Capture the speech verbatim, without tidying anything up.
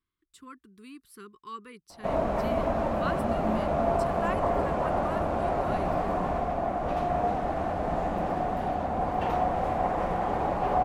छोट द्वीप सभ अबैत छै जे वास्तवमे छलाइत खरपतवार होइत अछि।